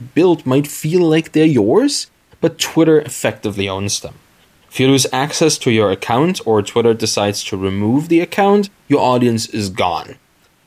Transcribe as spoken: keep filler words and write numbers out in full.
built might feel like they're yours, but Twitter effectively owns them. If you lose access to your account or Twitter decides to remove the account, your audience is gone.